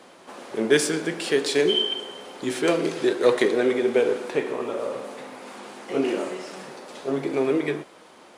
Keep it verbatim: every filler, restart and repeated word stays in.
And this is the kitchen. You feel me? Okay, let me get a better take on the. Uh, on the uh, let me get no. Let me get.